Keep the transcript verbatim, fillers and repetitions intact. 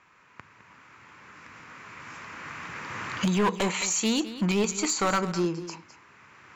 ю эф си двести сорок девять